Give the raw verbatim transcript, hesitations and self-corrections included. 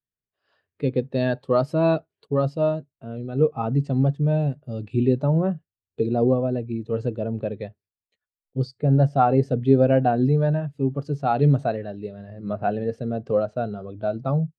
क्या कहते हैं, थोड़ा-सा थोड़ा-सा अ, मान लो आधी चम्मच में अ, घी लेता हूँ मैं, पिघला हुआ वाला घी थोड़ा-सा गरम करके। उसके अंदर सारी सब्ज़ी वगैरह डाल दी मैंने, फिर ऊपर से सारे मसाले डाल दिए मैंने। मसाले में जैसे मैं थोड़ा-सा नमक डालता हूँ